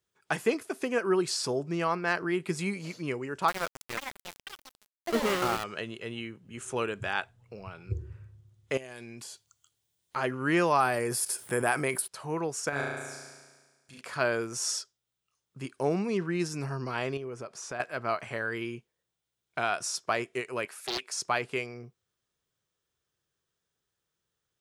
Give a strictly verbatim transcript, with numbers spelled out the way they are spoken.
I think the thing that really sold me on that read, because you, you you know we were talking about mm-hmm. um and and you you floated that one, and I realized that that makes total sense because the only reason Hermione was upset about Harry uh spike like fake spiking